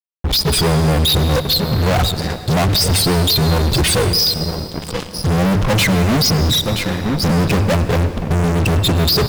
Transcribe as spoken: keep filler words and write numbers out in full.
Mops the floor, mops the lips, mops the floor to mold your face. And when the pressure releases, then you get back up and then you get to the zip